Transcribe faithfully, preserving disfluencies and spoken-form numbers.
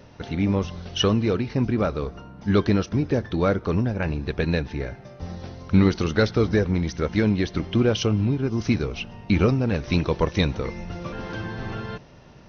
que recibimos son de origen privado, lo que nos permite actuar con una gran independencia. Nuestros gastos de administración y estructura son muy reducidos y rondan el cinco por ciento.